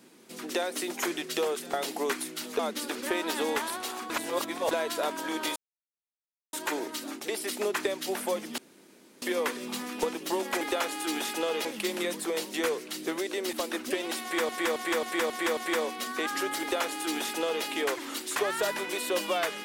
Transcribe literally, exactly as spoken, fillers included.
Dancing through the dust and growth. Start the pain is old. Smoking lights and blue this school. This is no temple for the pure, but the broken dance too is not. We came here to endure. The rhythm is and the pain is pure, pure, pure, pure, pure, pure. The truth we dance to is not a cure. Scott, how do we survive?